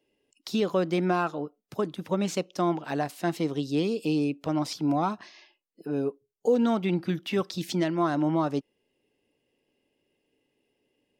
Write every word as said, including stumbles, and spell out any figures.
qui redémarre du premier septembre à la fin février et pendant six mois, euh, au nom d'une culture qui finalement à un moment avait